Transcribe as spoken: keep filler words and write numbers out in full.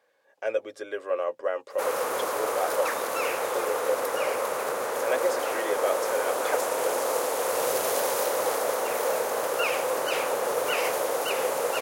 and that we deliver on our brand promise, which is all about helping people. And I guess it's really about turning up customers.